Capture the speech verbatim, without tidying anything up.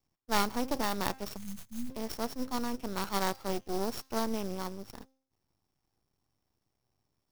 و آنهایی که در مدرسه هستند احساس می‌کنند که مهارت‌های درست را نمی‌آموزند.